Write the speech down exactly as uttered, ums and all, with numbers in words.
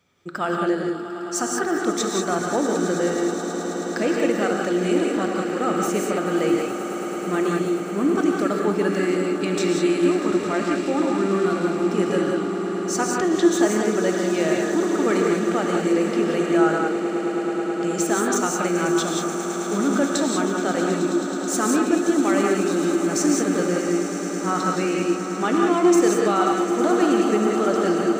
கால்களில் சக்கரம் தொற்று கொண்டார் போல் வந்தது. கை கடிகாரத்தில் நேரம் பார்க்க கூட அவசியப்படவில்லை. மணி ஒன்பதை தொடப்போகிறது என்று ஏதோ ஒரு பழகிப்போன உள்ளுணர்வு ஊதியதில் சட்டென்று சரிந்து விலகிய குறுக்கு வழி மண்பாதையில் இறங்கி விளைந்தார். லேசான சாக்கடை நாற்றம், ஒழுங்கற்ற மண் தரையும் சமீபத்திய மழையொலியும் நசிந்திருந்தது. ஆகவே மண்ணான செருப்பால் புடவையின் பின்புறத்தில்